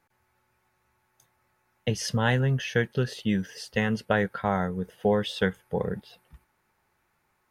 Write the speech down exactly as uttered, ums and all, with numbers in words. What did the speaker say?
A smiling shirtless youth stands by a car with four surfboards.